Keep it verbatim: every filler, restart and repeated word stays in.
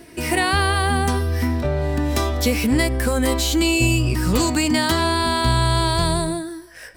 hrách, těch nekonečných hlubinách.